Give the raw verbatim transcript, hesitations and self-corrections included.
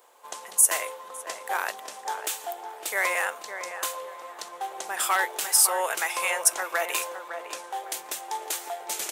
and say, say, God, God, here I am, here I am. My heart, my soul, and my hands are ready.